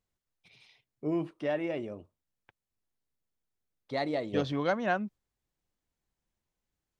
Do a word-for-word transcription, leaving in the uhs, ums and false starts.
Uf, ¿qué haría yo? ¿Qué haría Yo yo? sigo caminando.